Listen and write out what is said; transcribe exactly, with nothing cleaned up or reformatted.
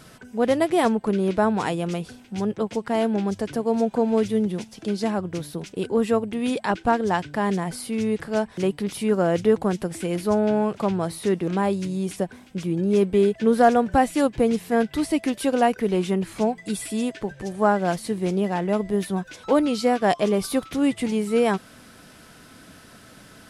Gwada na gaya muku ne ba mu a Yamai, mun ɗauko kayan mu mun tattaro mun komo Junju cikin jihar Dosso. Et aujourd'hui, à part la canne à sucre, les cultures de contre-saison comme ceux de maïs, du niébé, nous allons passer au peigne fin, toutes ces cultures-là que les jeunes font ici pour pouvoir subvenir à leurs besoins. Au Niger, elle est surtout utilisée en